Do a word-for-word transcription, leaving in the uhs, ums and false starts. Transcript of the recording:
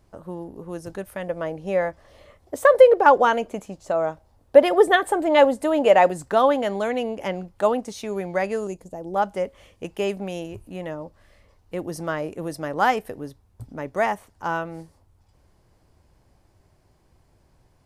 who, who is a good friend of mine here, something about wanting to teach Torah. But it was not something I was doing it. I was going and learning and going to shiurim regularly because I loved it. It gave me, you know, it was my, it was my life. It was my breath. Um,